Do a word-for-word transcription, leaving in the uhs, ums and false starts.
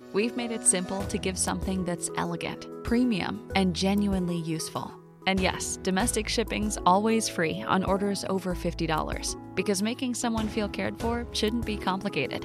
We've made it simple to give something that's elegant, premium, and genuinely useful. And yes, domestic shipping's always free on orders over fifty dollars, because making someone feel cared for shouldn't be complicated.